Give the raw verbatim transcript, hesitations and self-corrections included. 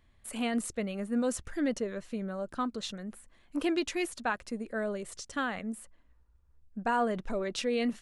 Hand spinning is the most primitive of female accomplishments and can be traced back to the earliest times. Ballad poetry and